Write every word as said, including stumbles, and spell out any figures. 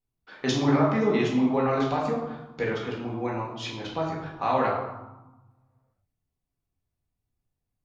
Es muy rápido y es muy bueno al espacio, pero es que es muy bueno sin espacio. Ahora,